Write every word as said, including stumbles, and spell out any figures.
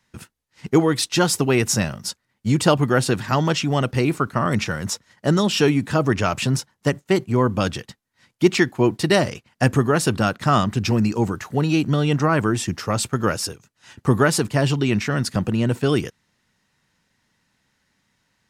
It works just the way it sounds. You tell Progressive how much you want to pay for car insurance, and they'll show you coverage options that fit your budget. Get your quote today at Progressive dot com to join the over twenty-eight million drivers who trust Progressive. Progressive Casualty Insurance Company and Affiliates.